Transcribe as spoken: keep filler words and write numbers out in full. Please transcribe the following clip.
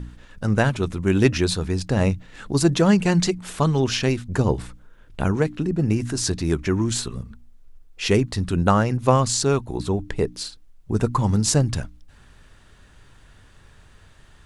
and that of the religious of his day was a gigantic funnel-shaped gulf directly beneath the city of Jerusalem, shaped into nine vast circles or pits with a common center.